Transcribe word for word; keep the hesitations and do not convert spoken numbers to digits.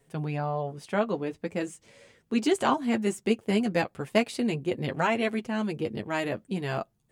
and we all struggle with, because we just all have this big thing about perfection and getting it right every time and getting it right up, you know,